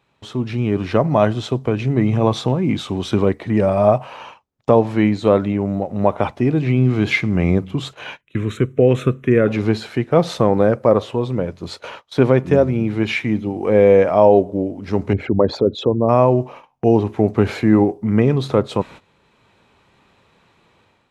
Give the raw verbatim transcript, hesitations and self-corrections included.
o seu dinheiro jamais do seu pé de meia em relação a isso. Você vai criar talvez ali uma, uma carteira de investimentos que você possa ter a diversificação, né, para suas metas. Você vai ter ali Uhum. investido é, algo de um perfil mais tradicional, outro para um perfil menos tradicional.